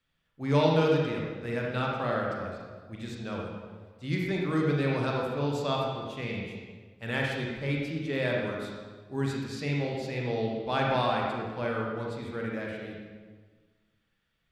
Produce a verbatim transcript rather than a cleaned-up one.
We all know the deal. They have not prioritized it. We just know it. Do you think, Ruben, they will have a philosophical change and actually pay T J Edwards, or is it the same old, same old, bye-bye to a player once he's ready to actually